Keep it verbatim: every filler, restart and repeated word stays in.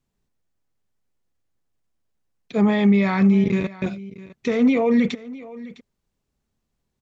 تمام يعني. تاني قول لي.